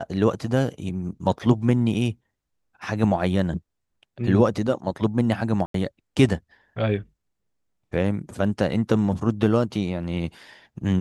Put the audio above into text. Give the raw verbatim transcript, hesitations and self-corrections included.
الوقت ده يم- مطلوب مني ايه، حاجة معينة، امم. الوقت ده مطلوب مني حاجة معينة كده. ايوه. فاهم؟ فانت انت المفروض دلوقتي يعني